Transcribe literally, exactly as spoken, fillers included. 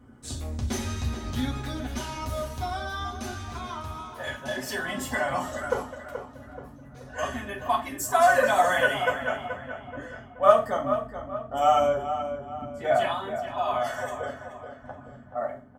There, there's your intro. Fucking it fucking started already. Welcome. Welcome. Uh, uh, yeah, John's yeah. bar. All right.